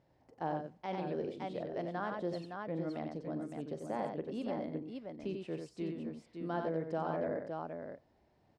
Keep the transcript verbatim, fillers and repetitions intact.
of any relationship, and not just in romantic ones we just said, but even in even teacher, student, mother, daughter, daughter,